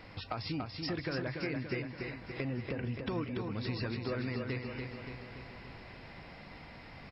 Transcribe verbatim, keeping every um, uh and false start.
así, así cerca de la gente, en el territorio, como se dice habitualmente.